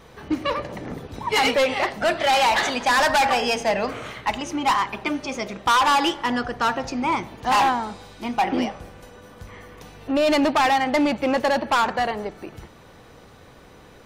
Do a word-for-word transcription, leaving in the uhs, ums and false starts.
Good try, actually చాలా బాగా try చేశారు. అట్లీస్ట్ మీరు అటెంప్ట్ చేశారు. పాడాలి అన్న ఒక థాట్ వచ్చిందే, నేను పడిపోయా. నేను ఎందుకు పాడానంటే మీరు తిన్న తర్వాత పాడతారని చెప్పి.